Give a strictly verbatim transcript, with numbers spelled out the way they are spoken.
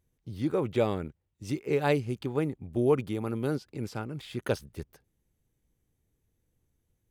یہ گو جان ز اے آٮٔی ہیٚکہ وۄنۍ بورڈ گیمن منٛز انسانن شکست دتھ۔